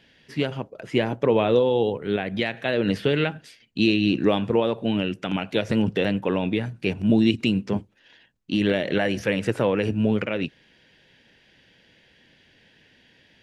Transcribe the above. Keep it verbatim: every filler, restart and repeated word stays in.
Si has, si has probado la yaca de Venezuela y lo han probado con el tamal que hacen ustedes en Colombia, que es muy distinto y la, la diferencia de sabores es muy radical.